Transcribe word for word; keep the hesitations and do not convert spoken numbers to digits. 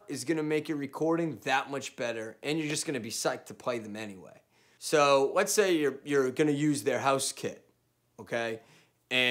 is going to make your recording that much better, and you're just going to be psyched to play them anyway. So let's say you're, you're going to use their house kit, okay?